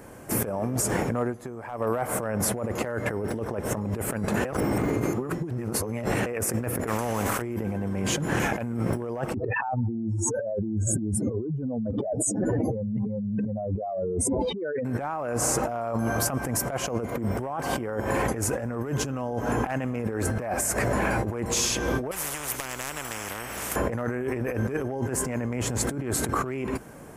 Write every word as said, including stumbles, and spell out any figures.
films in order to have a reference what a character would look like from a different tale. We're playing a significant role in creating animation, and we're lucky to have these uh, these, these original maquettes in, in, in our galleries. Here in Dallas, um, something special that we brought here is an original animator's desk, which was used by an animator in order in, in Walt Disney Animation Studios to create